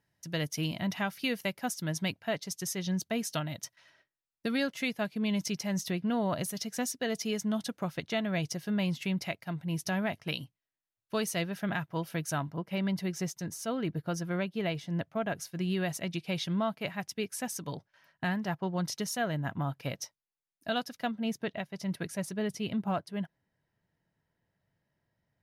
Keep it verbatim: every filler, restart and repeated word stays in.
and how few of their customers make purchase decisions based on it. The real truth our community tends to ignore is that accessibility is not a profit generator for mainstream tech companies directly. VoiceOver from Apple, for example, came into existence solely because of a regulation that products for the U S education market had to be accessible, and Apple wanted to sell in that market. A lot of companies put effort into accessibility in part to enhance